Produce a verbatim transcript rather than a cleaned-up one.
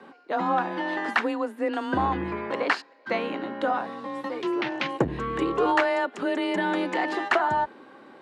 the heart, cause we was in the moment, but that shit stay in the dark. Peep the way I put it on, you got your vibe.